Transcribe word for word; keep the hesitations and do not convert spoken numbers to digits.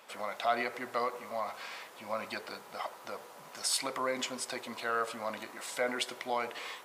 If you want to tidy up your boat, you want to you want to get the, the, the, the slip arrangements taken care of, you want to get your fenders deployed,